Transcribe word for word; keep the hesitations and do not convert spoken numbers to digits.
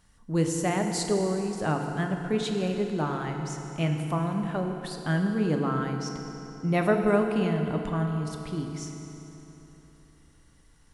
With sad stories of unappreciated lives and fond hopes unrealized, never broke in upon his peace.